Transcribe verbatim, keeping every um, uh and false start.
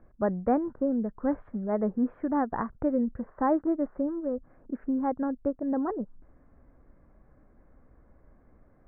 But then came the question whether he should have acted in precisely the same way if he had not taken the money.